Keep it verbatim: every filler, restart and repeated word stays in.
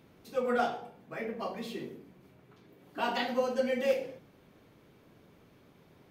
కూడా బయట పబ్లిష్ చేయండి. కాకాని గోవర్ధన్ రెడ్డి